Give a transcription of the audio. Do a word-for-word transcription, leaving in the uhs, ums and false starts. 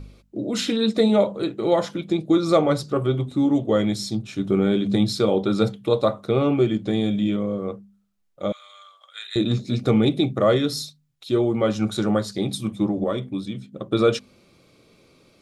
O Chile, ele tem, eu acho que ele tem coisas a mais para ver do que o Uruguai nesse sentido, né? Ele tem, sei lá, o deserto do Atacama, ele tem ali a, a- ele, ele também tem praias que eu imagino que sejam mais quentes do que o Uruguai, inclusive, apesar de